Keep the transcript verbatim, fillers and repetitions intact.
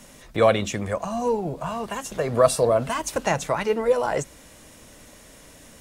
The audience, you can feel, oh, oh, that's what they rustle around. That's what that's for. I didn't realize.